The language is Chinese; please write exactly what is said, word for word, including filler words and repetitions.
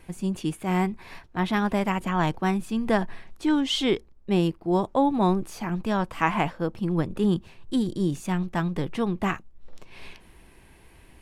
星期三马上要带大家来关心的就是美国欧盟强调台海和平稳定意义相当的重大。